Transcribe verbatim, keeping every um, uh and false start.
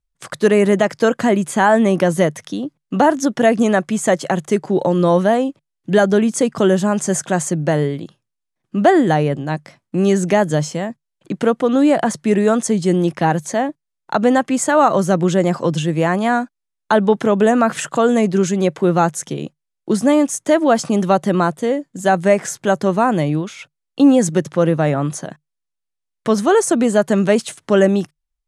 w której redaktorka licealnej gazetki bardzo pragnie napisać artykuł o nowej, bladolicej koleżance z klasy Belli. Bella jednak nie zgadza się i proponuje aspirującej dziennikarce, aby napisała o zaburzeniach odżywiania albo problemach w szkolnej drużynie pływackiej, uznając te właśnie dwa tematy za wyeksploatowane już i niezbyt porywające. Pozwolę sobie zatem wejść w polemikę